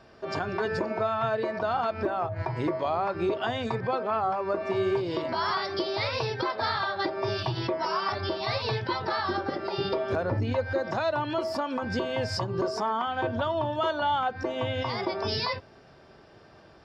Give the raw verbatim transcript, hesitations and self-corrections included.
झंग झुंगारींदा पिया ही बागी ऐं बगावती बागी ऐं बगावती बागी ऐं बगावती धरती के धर्म समझी सिंध साण लऊं वलाती।